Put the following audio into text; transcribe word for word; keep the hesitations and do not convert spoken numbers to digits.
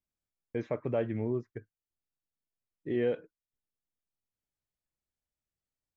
fez faculdade de música. E,